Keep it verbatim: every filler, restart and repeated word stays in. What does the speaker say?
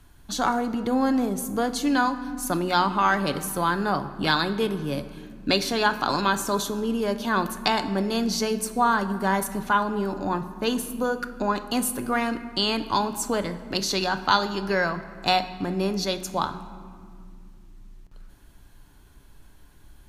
I should already be doing this, but you know, some of y'all hard-headed, so I know. Y'all ain't did it yet. Make sure y'all follow my social media accounts at Menenjetoi. You guys can follow me on Facebook, on Instagram, and on Twitter. Make sure y'all follow your girl at Menenjetoi.